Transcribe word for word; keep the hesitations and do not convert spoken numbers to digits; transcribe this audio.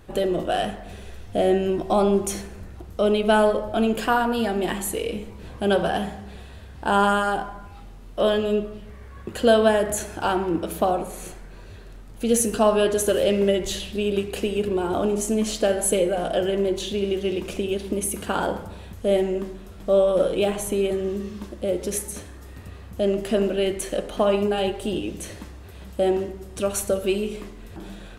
dim o fe. Um, ond o'n i fel, o'n i'n canu am Iesu yn o fe. A o'n i'n clywed am y ffordd. Fi jyst yn cofio jyst yr image really clir ma. O'n i jyst yn eistedd y sedd yr image really, really clir nes i cael um, o Iesu yn uh, just yn cymryd y poen na i gyd um, drosto fi.